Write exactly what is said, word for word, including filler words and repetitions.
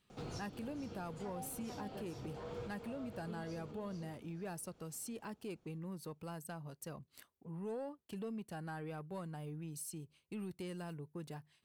na kilomita abụọ si aka ekpe na kilomita narị abụọ na iri asatọ si aka ekpe n'ụzọ Plaza Hotel ruo kilomita narị abụọ na iri isii irutela Lokoja